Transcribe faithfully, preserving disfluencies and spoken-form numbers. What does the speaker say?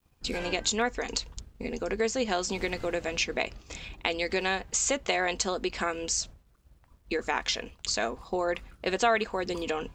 So you're going to get to Northrend. You're going to go to Grizzly Hills, and you're going to go to Venture Bay. And you're going to sit there until it becomes your faction. So Horde. If it's already Horde, then you don't